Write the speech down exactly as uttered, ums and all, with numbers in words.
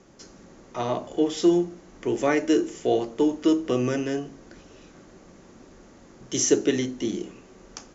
are also provided for total permanent disability